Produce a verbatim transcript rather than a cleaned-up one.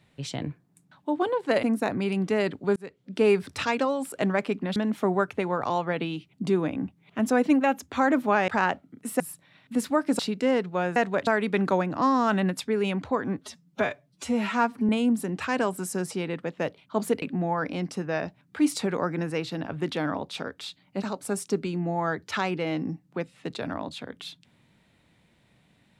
Well, one of the things that meeting did was it gave titles and recognition for work they were already doing. And so I think that's part of why Pratt says this work as she did was what's already been going on and it's really important. But to have names and titles associated with it helps it get more into the priesthood organization of the general church. It helps us to be more tied in with the general church.